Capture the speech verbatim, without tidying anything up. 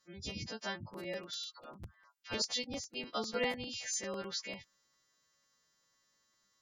těchto tanků je Rusko prostřednictvím ozbrojených sil Ruské